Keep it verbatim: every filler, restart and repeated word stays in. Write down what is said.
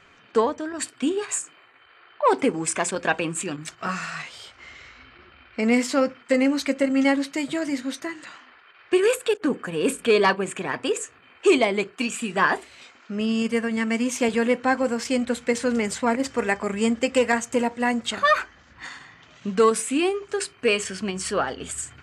todos los días o te buscas otra pensión? Ay, en eso tenemos que terminar usted y yo disgustando. ¿Pero es que tú crees que el agua es gratis? ¿Y la electricidad? Mire, doña Mericia, yo le pago doscientos pesos mensuales por la corriente que gaste la plancha. Ah, doscientos pesos mensuales.